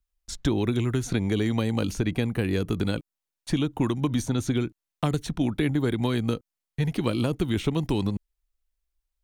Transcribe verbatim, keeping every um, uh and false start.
സ്റ്റോറുകളുടെ ശൃംഖലയുമായി മത്സരിക്കാൻ കഴിയാത്തതിനാൽ ചില കുടുംബ ബിസിനസുകൾ അടച്ചുപൂട്ടേണ്ടി വരുമോ എന്ന് എനിക്ക് വല്ലാത്ത വിഷമം തോന്നുന്നു.